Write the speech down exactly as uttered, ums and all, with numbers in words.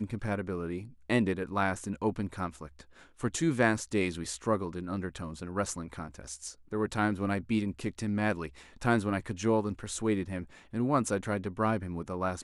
incompatibility ended at last in open conflict. For two vast days we struggled in undertones and wrestling contests. There were times when I beat and kicked him madly, times when I cajoled and persuaded him, and once I tried to bribe him with the last